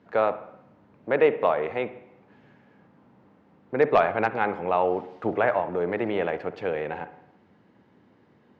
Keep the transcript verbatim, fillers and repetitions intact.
ก็ไม่ได้ปล่อยให้ไม่ได้ปล่อยให้พนักงานของเราถูกไล่ออกโดยไม่ได้มีอะไรชดเชยนะฮะ